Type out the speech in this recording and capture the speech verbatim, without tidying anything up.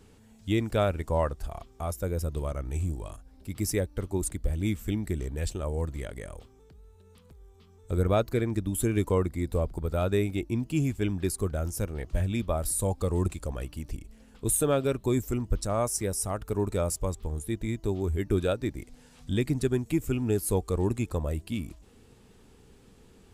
ये इनका रिकॉर्ड था। आज तक ऐसा दोबारा नहीं हुआ कि किसी एक्टर को उसकी पहली फिल्म के लिए नेशनल अवार्ड दिया गया हो। अगर बात करें इनके दूसरे रिकॉर्ड की तो आपको बता दें कि इनकी ही फिल्म डिस्को डांसर ने पहली बार सौ करोड़ की कमाई की थी। उस समय अगर कोई फिल्म पचास या साठ करोड़ के आसपास पहुंचती थी तो वो हिट हो जाती थी, लेकिन जब इनकी फिल्म ने सौ करोड़ की कमाई की